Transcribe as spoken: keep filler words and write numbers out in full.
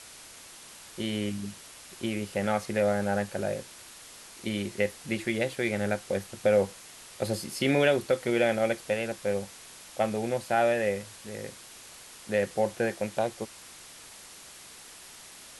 Y, y dije, no, sí le va a ganar a Ankalaev. Y eh, dicho y hecho, y gané la apuesta. Pero, o sea, sí, sí me hubiera gustado que hubiera ganado la Xperia, pero cuando uno sabe de, de, de deporte de contacto,